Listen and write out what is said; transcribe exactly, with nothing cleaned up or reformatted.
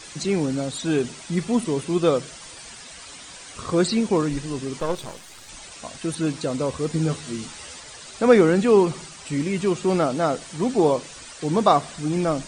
经文呢是以弗所书的核心，或者以弗所书的高潮啊，就是讲到和平的福音。那么有人就举例就说呢，那如果我们把福音呢